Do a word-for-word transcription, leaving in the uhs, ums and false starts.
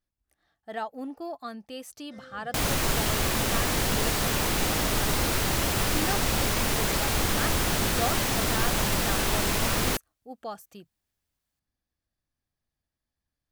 र उनको अन्त्येष्टि भारतको दस हजारभन्दा बढी मानिस उपस्थित